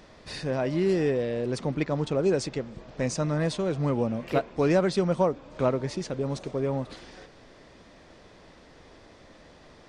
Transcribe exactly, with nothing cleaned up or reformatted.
Allí eh, les complica mucho la vida, así que pensando en eso es muy bueno. Cla- ¿Podría haber sido mejor? Claro que sí, sabíamos que podíamos